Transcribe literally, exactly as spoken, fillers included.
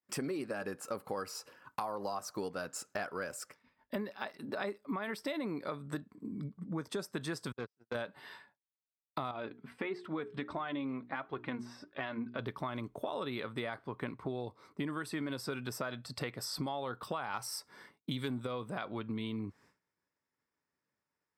to me that it's, of course, our law school that's at risk. And I, I, my understanding of the, with just the gist of this is that uh, faced with declining applicants and a declining quality of the applicant pool, the University of Minnesota decided to take a smaller class, even though that would mean